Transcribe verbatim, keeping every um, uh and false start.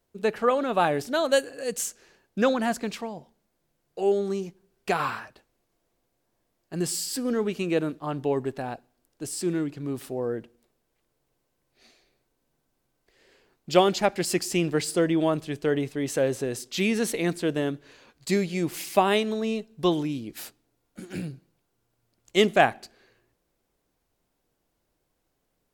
the coronavirus. No, that it's no one has control. Only God. And the sooner we can get on board with that, the sooner we can move forward. John chapter sixteen, verse thirty-one through thirty-three says this, Jesus answered them, do you finally believe? In fact,